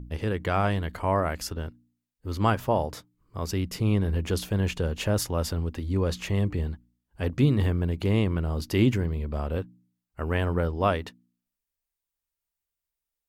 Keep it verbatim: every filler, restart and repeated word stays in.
I hit a guy in a car accident. It was my fault. I was eighteen and had just finished a chess lesson with the U S champion. I had beaten him in a game and I was daydreaming about it. I ran a red light.